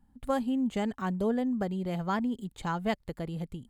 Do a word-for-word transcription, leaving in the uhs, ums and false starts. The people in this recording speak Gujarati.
ત્વહીન જન આંદોલન બની રહેવાની ઇચ્છા વ્યક્ત કરી હતી.